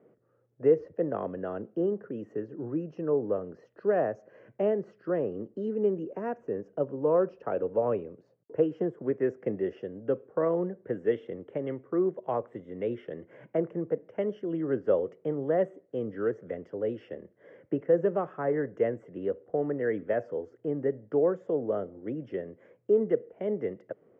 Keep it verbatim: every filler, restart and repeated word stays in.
This phenomenon increases regional lung stress and strain even in the absence of large tidal volumes. Patients with this condition, the prone position can improve oxygenation and can potentially result in less injurious ventilation. Because of a higher density of pulmonary vessels in the dorsal lung region, independent of